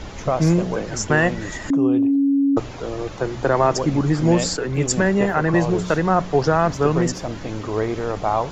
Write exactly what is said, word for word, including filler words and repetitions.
Jasné. Ten travácký buddhismus, nicméně animismus tady má pořád velmi